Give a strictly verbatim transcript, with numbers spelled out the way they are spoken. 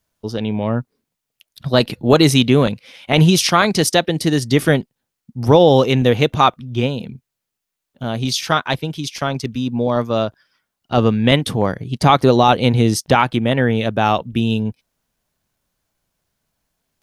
anymore. Like, what is he doing? And he's trying to step into this different role in the hip hop game. Uh, he's trying. I think he's trying to be more of a of a mentor. He talked a lot in his documentary about being